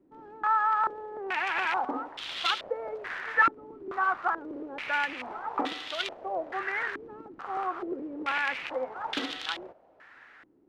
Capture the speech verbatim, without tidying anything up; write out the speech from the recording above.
さて平の皆さん方にちょいとごめんなと思いまして。